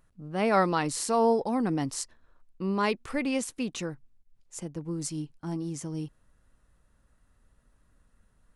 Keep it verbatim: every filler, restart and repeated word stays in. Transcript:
"They are my sole ornaments, my prettiest feature," said the Woozy uneasily.